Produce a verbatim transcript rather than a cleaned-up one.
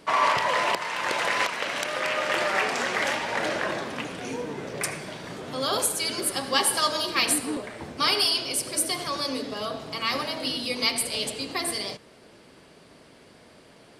Hello, students of West Albany High School. My name is Krista Helen Mupo, and I want to be your next A S B president.